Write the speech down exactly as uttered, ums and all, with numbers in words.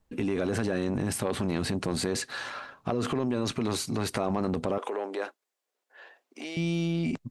ilegales allá en, en Estados Unidos. Entonces a los colombianos pues los, los estaba mandando para Colombia. Y